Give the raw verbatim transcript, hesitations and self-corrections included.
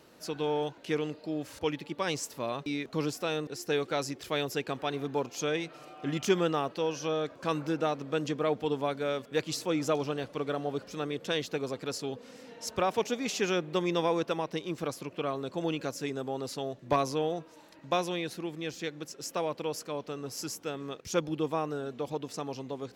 Co do kierunków polityki państwa i korzystając z tej okazji trwającej kampanii wyborczej, liczymy na to, że kandydat będzie brał pod uwagę w jakichś swoich założeniach programowych przynajmniej część tego zakresu spraw. Oczywiście, że dominowały tematy infrastrukturalne, komunikacyjne, bo one są bazą. Bazą jest również jakby stała troska o ten system przebudowany dochodów samorządowych.